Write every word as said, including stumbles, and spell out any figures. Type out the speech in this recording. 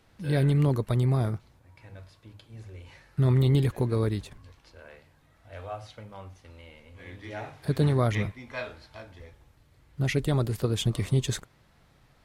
Я немного понимаю, но мне нелегко говорить. Это не важно. Наша тема достаточно техническая.